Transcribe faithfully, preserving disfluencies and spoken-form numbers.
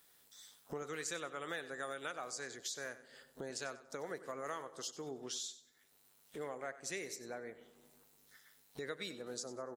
Mulle tuli selle peale meelde ka veel nädal sees üks see meil sealt hommikvalve raamatust lugu, kus Jumal rääkis eesli läbi. Ja ka Piilja me ei saanud aru,